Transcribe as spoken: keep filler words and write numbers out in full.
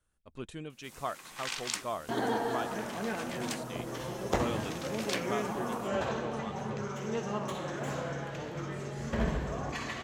A platoon of Jacquard's household guards arrived at the stage. Royal